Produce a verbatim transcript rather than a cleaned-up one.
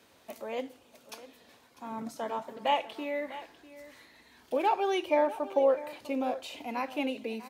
bread. Um, start off at the back here. We don't really care for pork too much, and I can't eat beef